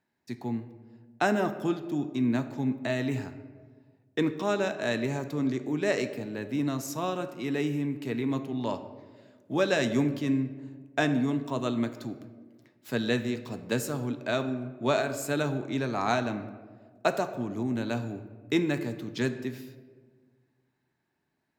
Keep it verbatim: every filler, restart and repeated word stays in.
أنا قلت إنكم آلهة. إن قال آلهة لأولئك الذين صارت إليهم كلمة الله، ولا يمكن أن ينقض المكتوب، فالذي قدسه الآب وأرسله إلى العالم أتقولون له إنك تجدف؟